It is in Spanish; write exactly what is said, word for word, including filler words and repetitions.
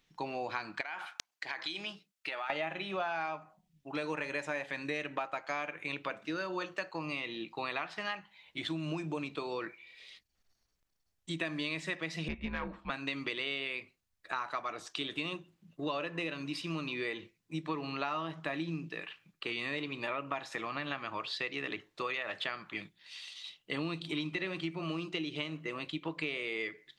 como Handcraft, Hakimi, que vaya arriba, luego regresa a defender, va a atacar. En el partido de vuelta con el, con el Arsenal hizo un muy bonito gol. Y también ese P S G tiene a Ousmane Dembélé, a Kvaratskhelia, tienen jugadores de grandísimo nivel. Y por un lado está el Inter, que viene de eliminar al Barcelona en la mejor serie de la historia de la Champions. Es un, el Inter es un equipo muy inteligente, un equipo que